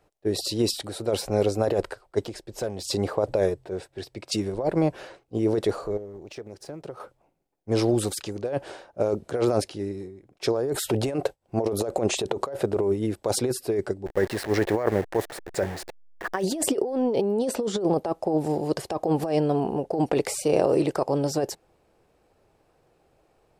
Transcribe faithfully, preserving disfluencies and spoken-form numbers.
То есть есть государственная разнарядка, каких специальностей не хватает в перспективе в армии, и в этих учебных центрах межвузовских, да, гражданский человек, студент может закончить эту кафедру и впоследствии как бы пойти служить в армию по специальности. А если он не служил на таком, вот в таком военном комплексе, или как он называется?